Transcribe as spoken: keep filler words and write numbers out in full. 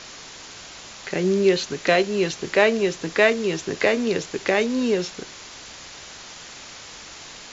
Конечно, конечно, конечно, конечно, конечно, конечно.